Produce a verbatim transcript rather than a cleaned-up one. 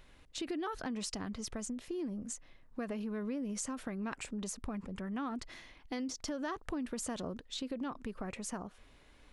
She could not understand his present feelings, whether he were really suffering much from disappointment or not, and till that point were settled she could not be quite herself.